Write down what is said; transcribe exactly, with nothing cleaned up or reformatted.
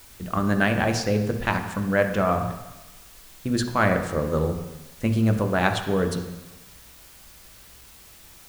on the night I saved the pack from Red Dog. He was quiet for a little, thinking of the last words of